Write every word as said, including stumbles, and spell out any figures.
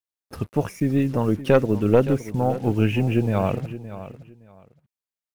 être poursuivi dans le cadre de l'adossement au régime général.